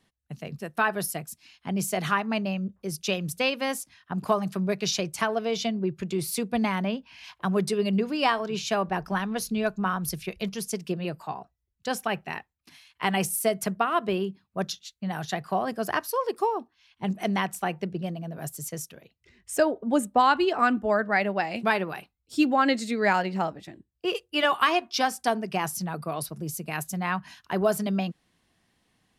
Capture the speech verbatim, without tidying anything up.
I think, five or six. And he said, hi, my name is James Davis. I'm calling from Ricochet Television. We produce Super Nanny, and we're doing a new reality show about glamorous New York moms. If you're interested, give me a call. Just like that. And I said to Bobby, what, you know, should I call? He goes, absolutely, call. And, and that's like the beginning, and the rest is history. So was Bobby on board right away? Right away. He wanted to do reality television. It, you know, I had just done the Gastineau Girls with Lisa Gastineau. I wasn't a main